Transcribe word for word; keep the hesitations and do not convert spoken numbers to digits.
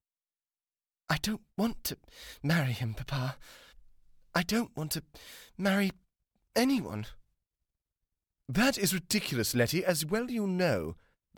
I don't want to marry him, Papa. I don't want to marry anyone. That is ridiculous, Letty, as well you know.